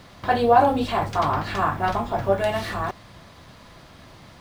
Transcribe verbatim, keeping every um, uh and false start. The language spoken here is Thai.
พอดีว่าเรามีแขกต่อค่ะเราต้องขอโทษด้วยนะคะ